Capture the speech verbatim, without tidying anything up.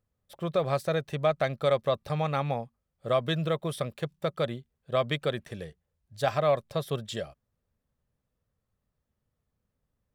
ସଂସ୍କୃତ ଭାଷାରେ ଥିବା ତାଙ୍କର ପ୍ରଥମ ନାମ ରବୀନ୍ଦ୍ରକୁ ସଂକ୍ଷିପ୍ତ କରି ରବି କରିଥିଲେ, ଯାହାର ଅର୍ଥ ସୂର୍ଯ୍ୟ ।